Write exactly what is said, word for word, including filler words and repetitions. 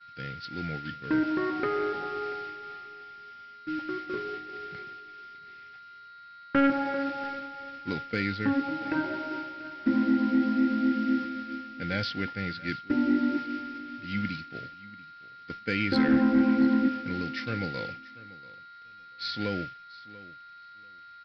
thing. It's a little more reverb. A little phaser. And that's where things get beautiful. The phaser and a little tremolo. Slow.